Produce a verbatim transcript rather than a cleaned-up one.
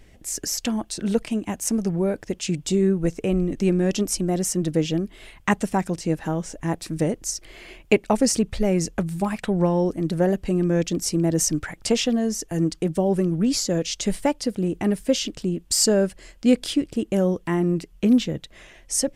start looking at some of the work that you do within the emergency medicine division at the Faculty of Health at Wits. It obviously plays a vital role in developing emergency medicine practitioners and evolving research to effectively and efficiently serve the acutely ill and injured. So